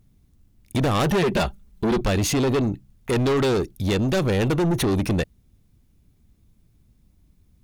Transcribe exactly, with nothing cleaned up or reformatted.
ഇതാദ്യമായിട്ടാ ഒരു പരിശീലകൻ എന്നോട് എന്താ വേണ്ടതെന്ന് ചോദിക്കുന്നേ.